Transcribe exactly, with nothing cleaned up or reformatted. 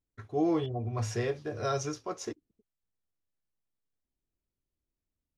marcou em alguma série, às vezes pode ser.